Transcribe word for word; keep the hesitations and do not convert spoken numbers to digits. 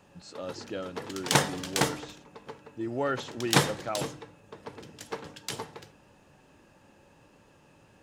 It's us going through the worst, the worst week of college.